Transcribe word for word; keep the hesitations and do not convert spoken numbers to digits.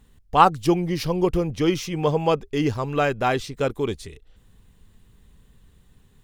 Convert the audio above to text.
পাক জঙ্গি সংগঠন জৈশ ই মহম্মদ এই হামলার দায় স্বীকার করেছে